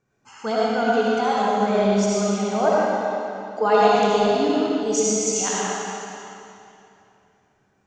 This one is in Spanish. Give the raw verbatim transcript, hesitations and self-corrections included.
Fue proyectado por el historiador guayaquileño Lic.